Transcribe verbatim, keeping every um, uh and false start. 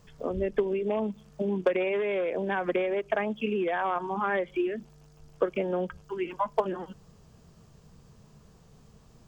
donde tuvimos un breve, una breve tranquilidad, vamos a decir, porque nunca estuvimos con un